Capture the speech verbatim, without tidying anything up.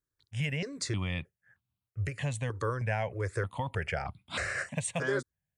get into it because they're burned out with their corporate job. So there's